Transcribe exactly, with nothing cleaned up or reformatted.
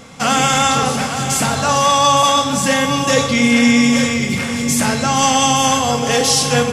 سلام زندگی، سلام عشق